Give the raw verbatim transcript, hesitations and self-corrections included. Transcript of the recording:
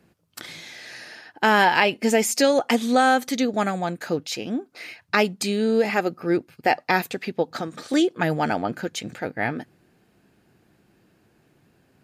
Uh, I, cause I still, I love to do one-on-one coaching. I do have a group that after people complete my one-on-one coaching program,